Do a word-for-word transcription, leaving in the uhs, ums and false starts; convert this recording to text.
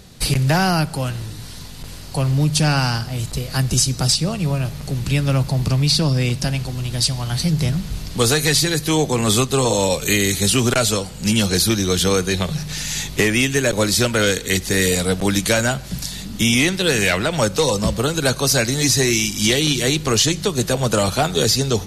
agendada con, con mucha este, anticipación y bueno, cumpliendo los compromisos de estar en comunicación con la gente, ¿no? Vos sabés que ayer estuvo con nosotros eh, Jesús Grasso, Niño Jesús, digo yo, que tengo, edil de la coalición re, este, republicana, y dentro de, hablamos de todo, ¿no? Pero entre las cosas lindas dice, y, y hay, hay proyectos que estamos trabajando y haciendo